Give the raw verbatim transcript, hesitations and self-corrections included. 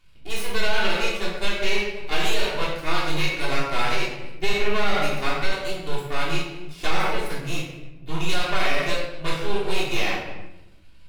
इस दौरान अली शक्कर ते अली अकबर खान जिन्हें कलाकारें बेपरवाह दी खातर हिंदुस्तानी शास्त्रीय संगीत दुनिया भर च मशहूर हो गया।